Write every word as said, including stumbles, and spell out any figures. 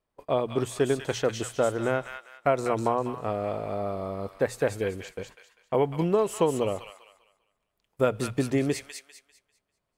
Brüsselin təşəbbüslərinə hər zaman dəstək vermişdir. Amma bundan sonra və biz bildiyimiz